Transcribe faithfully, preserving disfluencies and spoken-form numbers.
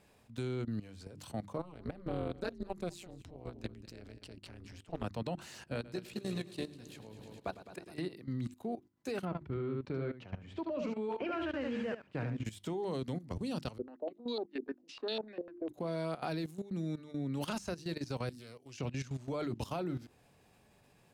de mieux-être encore, et même euh, d'alimentation pour euh, débuter avec euh, Karine Justo. En attendant, euh, Delphine Hennequet, naturopathe et mycothérapeute. Euh, Karine Justo, bonjour. Et bonjour David. Karine Justo, euh, donc, bah oui, intervenante en vous, diététicienne, et de quoi allez-vous nous, nous, nous rassasier les oreilles aujourd'hui? Je vous vois le bras levé.